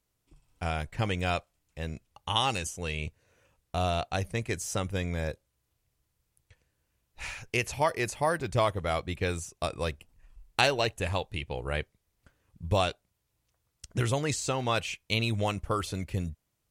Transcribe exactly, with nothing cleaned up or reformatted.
uh, coming up. And honestly, uh, I think it's something that it's hard. It's hard to talk about because, uh, like, I like to help people, right? But there's only so much any one person can